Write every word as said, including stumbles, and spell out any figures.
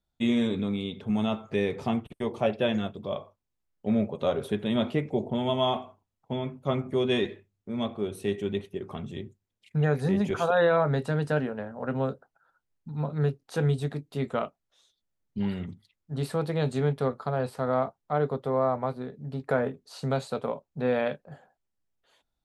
いうのに伴って環境を変えたいなとか思うことある？それと今結構このまま、この環境でうまく成長できてる感じ？いや、全然課成長して。題はめちゃめちゃあるよね。俺も、ま、めっちゃ未熟っていうか、うん。理想的な自分とはかなり差があることは、まず理解しましたと。で、